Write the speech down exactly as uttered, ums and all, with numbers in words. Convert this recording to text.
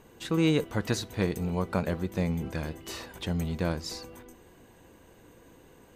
Actually participate and work on everything that Germany does.